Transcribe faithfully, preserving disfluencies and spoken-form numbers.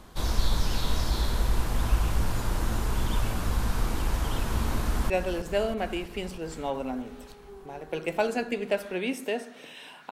De les deu del matí fins les nou de la nit. Pel que fa a les activitats previstes,